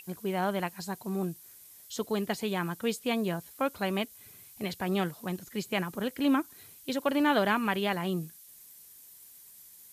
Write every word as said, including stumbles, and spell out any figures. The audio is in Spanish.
el cuidado de la casa común. Su cuenta se llama Christian Youth for Climate, en español Juventud Cristiana por el Clima, y su coordinadora María Laín.